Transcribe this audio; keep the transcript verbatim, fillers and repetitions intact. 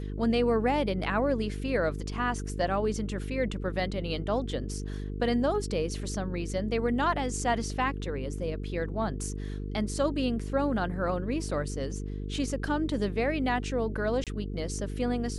when they were read in hourly fear of the tasks that always interfered to prevent any indulgence. But in those days, for some reason, they were not as satisfactory as they appeared once, and so being thrown on her own resources, she succumbed to the very natural girlish weakness of feeling a